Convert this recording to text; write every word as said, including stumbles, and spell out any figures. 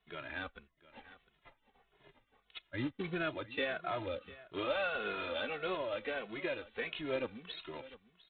gonna happen. Gonna happen. Are you keeping up with chat? I was. Well, I don't know. I got. We got a thank you out of Moose Girl.